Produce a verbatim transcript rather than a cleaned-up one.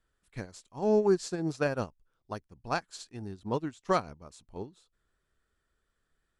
Cast always sends that up, like the blacks in his mother's tribe, I suppose.